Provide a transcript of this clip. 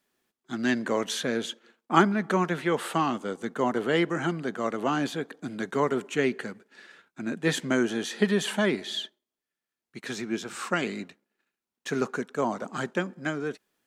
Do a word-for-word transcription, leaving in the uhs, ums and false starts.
And then God says, I'm the God of your father, the God of Abraham, the God of Isaac, and the God of Jacob. And at this Moses hid his face because he was afraid to look at God. I don't know that